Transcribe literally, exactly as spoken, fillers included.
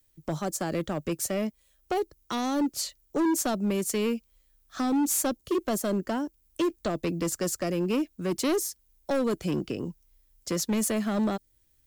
बहुत सारे टॉपिक्स हैं, बट आज उन सब में से हम सबकी पसंद का एक टॉपिक डिस्कस करेंगे, विच इज ओवरथिंकिंग, जिसमें से हम